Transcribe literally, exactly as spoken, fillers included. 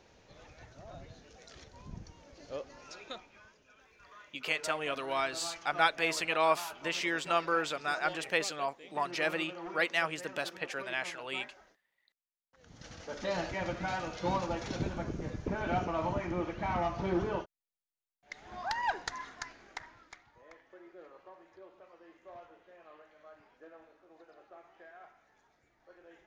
Oh. You can't tell me otherwise. I'm not basing it off this year's numbers. I'm not. I'm just basing it off longevity. Right now, he's the best pitcher in the National League.